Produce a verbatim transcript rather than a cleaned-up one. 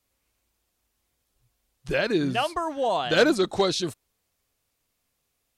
That is number one. That is a question.